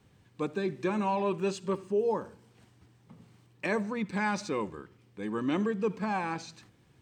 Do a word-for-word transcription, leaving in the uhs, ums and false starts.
But they've done all of this before. Every Passover, they remembered the past,